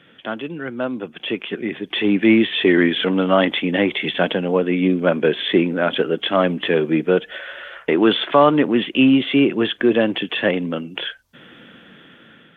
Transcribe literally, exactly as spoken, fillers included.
I didn't remember particularly the T V series from the nineteen eighties. I don't know whether you remember seeing that at the time, Toby, but it was fun, it was easy, it was good entertainment.